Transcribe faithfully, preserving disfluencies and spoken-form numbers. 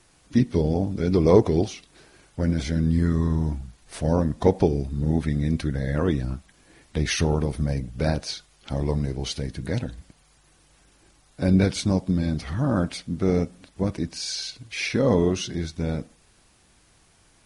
people, the, the locals, when there's a new foreign couple moving into the area, they sort of make bets how long they will stay together. And that's not meant hard, but what it shows is that